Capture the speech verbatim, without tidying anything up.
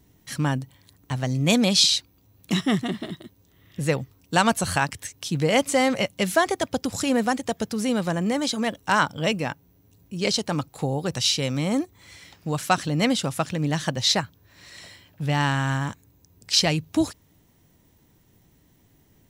נחמד. אבל נמש, זהו. למה צחקת? כי בעצם הבנת את הפתוחים, הבנת את הפתוזים, אבל הנמש אומר, אה, רגע, יש את המקור, את השמן, הוא הפך לנמש, הוא הפך למילה חדשה. וכשההיפוך